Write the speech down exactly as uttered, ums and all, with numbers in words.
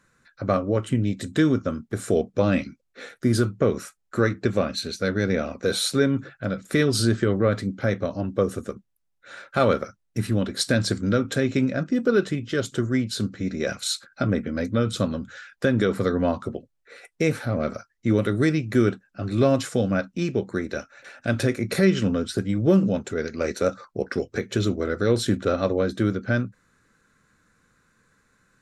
about what you need to do with them before buying. These are both great devices. They really are. They're slim, and it feels as if you're writing paper on both of them. However, if you want extensive note-taking and the ability just to read some P D Fs and maybe make notes on them, then go for the Remarkable. If, however, you want a really good and large format ebook reader and take occasional notes that you won't want to edit later or draw pictures or whatever else you'd uh, otherwise do with a pen,